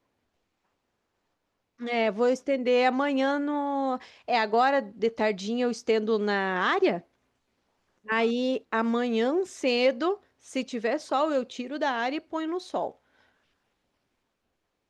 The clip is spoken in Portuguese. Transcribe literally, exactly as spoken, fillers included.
É, vou estender amanhã no. É, agora de tardinha eu estendo na área. Aí amanhã cedo, se tiver sol, eu tiro da área e ponho no sol.